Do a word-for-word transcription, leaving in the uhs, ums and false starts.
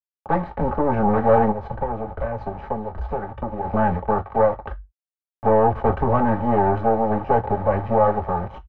Blake's conclusion regarding the supposed passage from the Pacific to the Atlantic were correct, though for two hundred years they were rejected by geographers.